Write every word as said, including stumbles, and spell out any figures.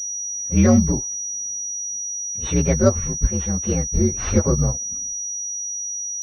Lambeaux. Je vais d'abord vous présenter un peu ce roman.